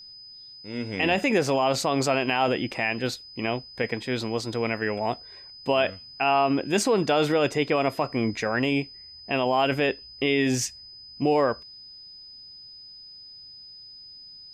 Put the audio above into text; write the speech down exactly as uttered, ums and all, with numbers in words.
Mm-hmm. And I think there's a lot of songs on it now that you can just, you know, pick and choose and listen to whenever you want. But yeah. um, this one does really take you on a fucking journey, and a lot of it is more